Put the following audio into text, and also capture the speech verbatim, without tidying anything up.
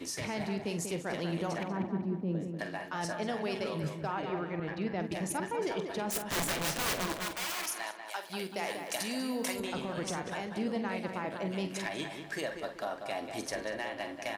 can do things differently. You don't have to do things um, in a way that you thought you were going to do them, because sometimes it just of you that do a corporate job and do the nine to five and make